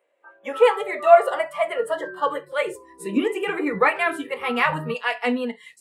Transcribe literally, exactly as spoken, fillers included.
You can't leave your daughters unattended in such a public place, so you need to get over here right now so you can hang out with me. I, I mean,